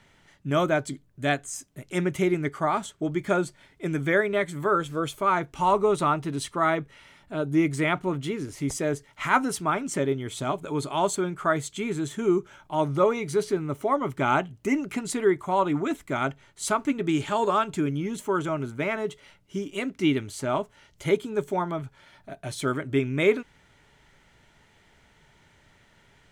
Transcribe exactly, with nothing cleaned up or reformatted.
No, that's that's imitating the cross. Well, because in the very next verse, verse five, Paul goes on to describe uh, the example of Jesus. He says, have this mindset in yourself that was also in Christ Jesus, who, although he existed in the form of God, didn't consider equality with God something to be held on to and used for his own advantage. He emptied himself, taking the form of a servant, being made